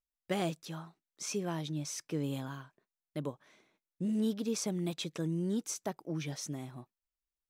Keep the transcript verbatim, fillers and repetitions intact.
Péťo, jsi vážně skvělá. Nebo nikdy jsem nečetl nic tak úžasného.